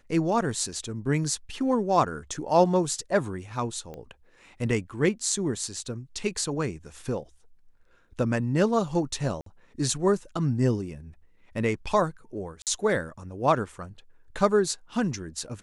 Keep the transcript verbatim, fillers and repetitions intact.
A water system brings pure water to almost every household, and a great sewer system takes away the filth. The Manila Hotel is worth a million, and a park or square on the waterfront covers hundreds of